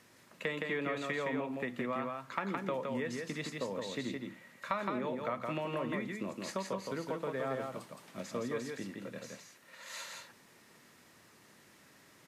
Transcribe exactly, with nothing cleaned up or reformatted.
研究の主要目的は神とイエス・キリストを知り、神を学問の唯一の基礎とすることであると、そういうスピリットです。